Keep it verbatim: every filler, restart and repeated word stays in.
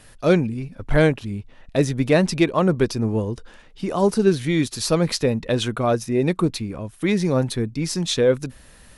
Only, apparently, as he began to get on a bit in the world, he altered his views to some extent as regards the iniquity of freezing onto a decent share of the